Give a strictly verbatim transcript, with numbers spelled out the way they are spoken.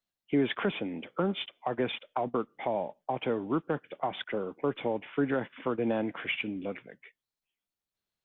He was christened Ernst August Albert Paul Otto Ruprecht Oskar Berthold Friedrich Ferdinand Christian Ludwig.